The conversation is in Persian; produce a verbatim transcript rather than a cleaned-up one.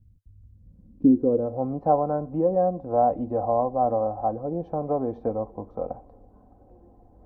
جایی که آدم‌ها می‌توانند بیایند و ایده‌ها و راه‌حل‌هایشان را به اشتراک بگذارند.